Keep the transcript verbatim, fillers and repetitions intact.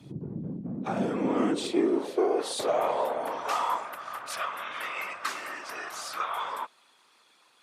I want you for so long. Tell me, is it so?